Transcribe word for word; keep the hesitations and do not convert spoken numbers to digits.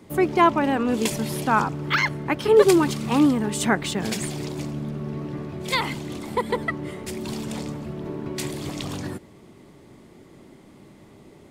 Freaked out by that movie, so stop. I can't even watch any of those shark shows.